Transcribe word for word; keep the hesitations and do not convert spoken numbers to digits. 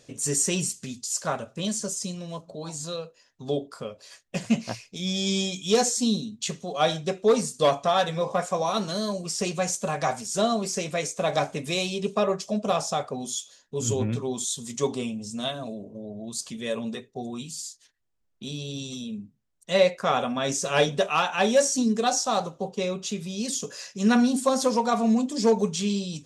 dezesseis bits, cara, pensa assim numa coisa louca. E, e assim, tipo, aí depois do Atari, meu pai falou: ah, não, isso aí vai estragar a visão, isso aí vai estragar a T V, e ele parou de comprar, saca, os, os Uhum. outros videogames, né? O- o- os que vieram depois. E é, cara, mas aí, a- aí assim, engraçado, porque eu tive isso, e na minha infância eu jogava muito jogo de